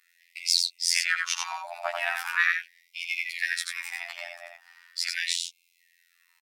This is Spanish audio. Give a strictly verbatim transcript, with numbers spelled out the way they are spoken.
que sirve como compañera de Ferrer y director de experiencia de cliente. Si ves